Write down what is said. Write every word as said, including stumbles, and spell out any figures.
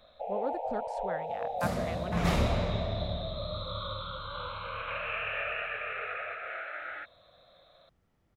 What were the clerks swearing at after Anne went home?